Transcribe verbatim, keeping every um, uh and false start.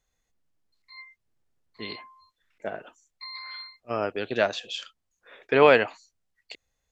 Sí, claro. Ay, pero qué gracioso. Pero bueno.